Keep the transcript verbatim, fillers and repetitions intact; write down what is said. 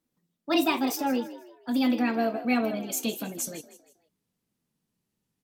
What is that but a story of the Underground Railroad and the escape from enslavement?